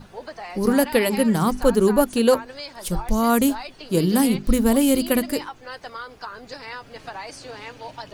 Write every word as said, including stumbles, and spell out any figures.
உருளைக்கிழங்கு நாற்பது ரூபாய் கிலோ. சப்பாடி, எல்லாம் இப்படி விலை ஏறி கிடக்கு.